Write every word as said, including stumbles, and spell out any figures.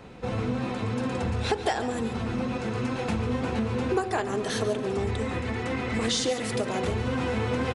حتى أماني ما كان عنده خبر بالموضوع، وهالشي عرفته بعدين.